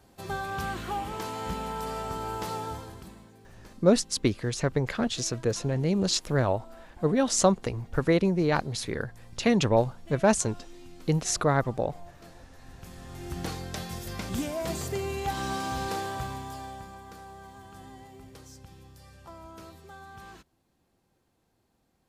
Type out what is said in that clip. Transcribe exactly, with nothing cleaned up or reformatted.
Most speakers have been conscious of this in a nameless thrill, a real something pervading the atmosphere, tangible, evanescent, indescribable. Yes, the eyes of my...